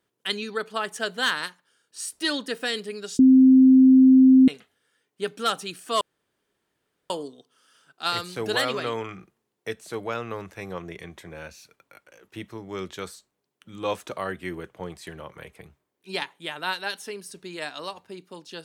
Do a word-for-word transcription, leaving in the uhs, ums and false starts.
And you reply to that, still defending the you bloody fool. Um, it's a but well-known. Anyway, it's a well-known thing on the internet. Uh, people will just love to argue with points you're not making. Yeah, yeah, that that seems to be it. A lot of people just